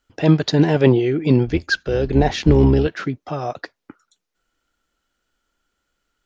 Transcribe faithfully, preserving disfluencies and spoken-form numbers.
Pemberton Avenue in Vicksburg National Military Park.